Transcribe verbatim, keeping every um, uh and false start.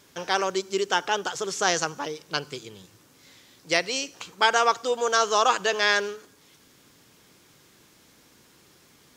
Kalau diceritakan tak selesai sampai nanti ini. Jadi pada waktu munazarah dengan